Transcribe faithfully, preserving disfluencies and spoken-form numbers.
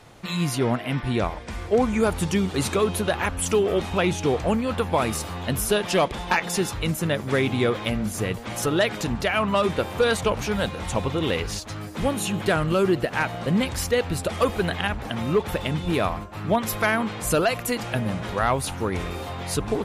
easier on N P R. All you have to do is go to the App Store or Play Store on your device and search up Access Internet Radio N Z. Select and download the first option at the top of the list. Once you've downloaded the app, the next step is to open the app and look for N P R. Once found, select it and then browse freely. Support